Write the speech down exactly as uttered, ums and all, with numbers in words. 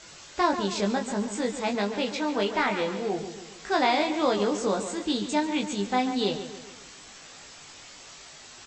到底什么层次才能被称为大人物？克莱恩若有所思地将日记翻页。